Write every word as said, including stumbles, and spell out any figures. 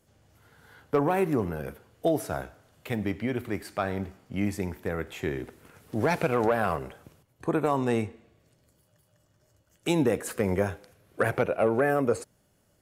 The radial nerve also can be beautifully explained using TheraTube. Wrap it around, put it on the index finger, wrap it around the